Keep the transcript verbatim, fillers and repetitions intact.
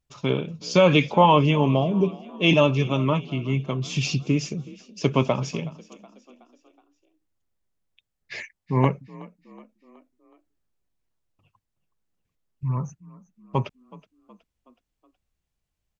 euh, ce avec quoi on vient au monde et l'environnement qui vient comme susciter ce, ce potentiel. Ouais, ouais. En tout-